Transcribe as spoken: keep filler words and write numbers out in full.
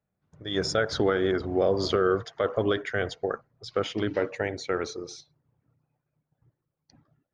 The Essex Way is well served by public transport, especially by train services.